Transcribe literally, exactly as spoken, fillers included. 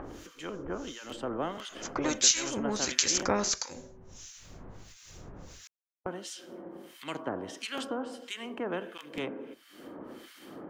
Включи в музыке сказку. Mortales. Y los dos tienen que ver con que